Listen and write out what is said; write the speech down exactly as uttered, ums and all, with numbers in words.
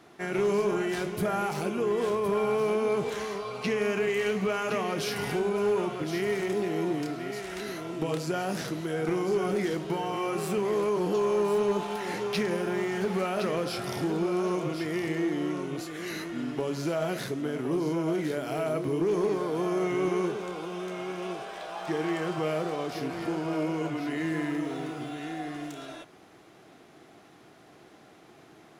روی پهلو گریه براش خوب نیست، با زخم روی بازو گریه براش خوب نیست، با زخم روی ابرو گریه براش خوب نیست.